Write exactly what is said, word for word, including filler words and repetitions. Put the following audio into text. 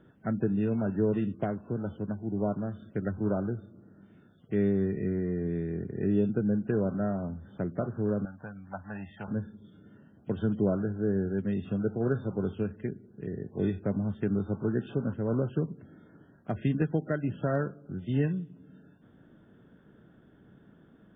han tenido mayor impacto en las zonas urbanas que en las rurales, que eh, evidentemente van a saltar seguramente en las mediciones porcentuales de, de medición de pobreza. Por eso es que eh, hoy estamos haciendo esa proyección, esa evaluación, a fin de focalizar bien